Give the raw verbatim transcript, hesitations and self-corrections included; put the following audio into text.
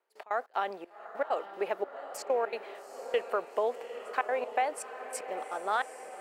Park on Union Road. We have a story for both hiring events. See them online.